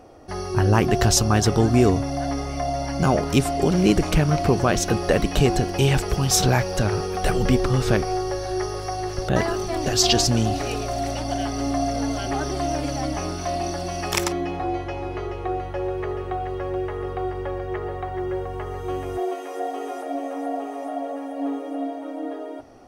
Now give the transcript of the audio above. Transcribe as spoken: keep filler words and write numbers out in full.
I like the customizable wheel. Now, if only the Camry provides a dedicated A F point selector, that would be perfect. But that's just me.